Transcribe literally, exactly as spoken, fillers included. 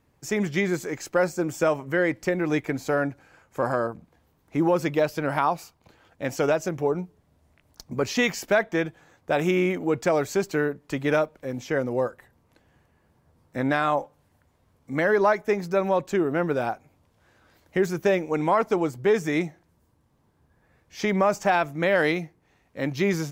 It seems Jesus expresses himself very tenderly concerned for her. He was a guest in her house, and so that's important. But she expected that he would tell her sister to get up and share in the work. And now, Mary liked things done well too, remember that. Here's the thing, when Martha was busy, she must have Mary and Jesus